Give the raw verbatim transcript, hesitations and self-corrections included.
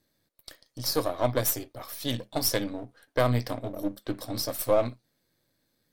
Il sera remplacé par Phil Anselmo, permettant au groupe de prendre sa forme